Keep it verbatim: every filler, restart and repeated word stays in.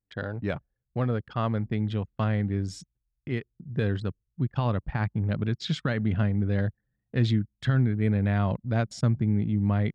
turn. Yeah. One of the common things you'll find is it. There's a we call it a packing nut, but it's just right behind there. As you turn it in and out, that's something that you might